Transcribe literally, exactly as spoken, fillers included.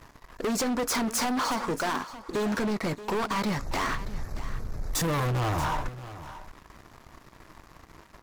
의정부 참찬 허후가 임금을 뵙고 아뢰었다. 전하,